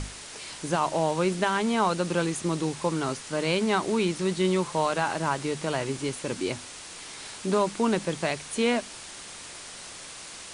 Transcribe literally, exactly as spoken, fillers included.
Za ovo izdanje odabrali smo duhovna ostvarenja u izvođenju hora Radio Televizije Srbije. Do pune perfekcije